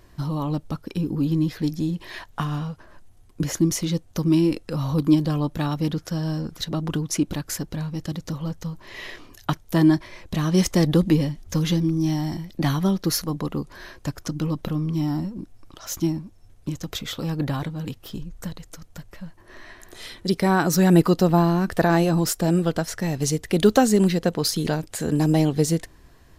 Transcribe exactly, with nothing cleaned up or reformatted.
ale pak i u jiných lidí a myslím si, že to mi hodně dalo právě do té třeba budoucí praxe, právě tady tohleto. A ten právě v té době, to, že mě dával tu svobodu, tak to bylo pro mě vlastně, mně to přišlo jak dar veliký, tady to také. Říká Zoja Mikotová, která je hostem Vltavské vizitky. Dotazy můžete posílat na mail vizit